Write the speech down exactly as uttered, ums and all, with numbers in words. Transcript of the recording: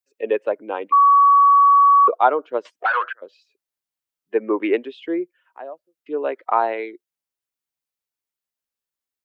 and it's like ninety. So I don't trust. I don't trust the movie industry. I also feel like I